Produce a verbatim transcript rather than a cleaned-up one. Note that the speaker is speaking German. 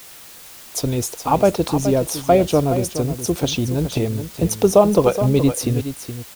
Zunächst arbeitete sie als freie Journalistin zu verschiedenen Themen, insbesondere im Medizin.